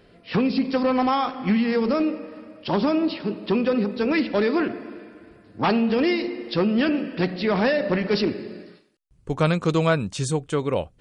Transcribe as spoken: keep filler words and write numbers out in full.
형식적으로나마 유지해오던 조선 정전협정의 효력을 완전히 전면 백지화해 버릴 것입니다. 북한은 그동안 지속적으로